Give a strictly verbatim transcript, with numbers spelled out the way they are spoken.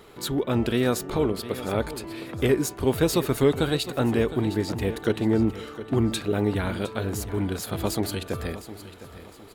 zu Andreas Paulus befragt. Er ist Professor für Völkerrecht an der Universität Göttingen und lange Jahre als Bundesverfassungsrichter tätig.